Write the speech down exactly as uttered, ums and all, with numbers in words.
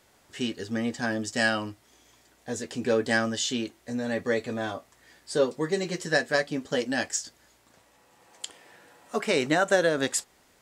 repeat as many times down as it can go down the sheet, and then I break them out. So we're going to get to that vacuum plate next. Okay, now that I've explained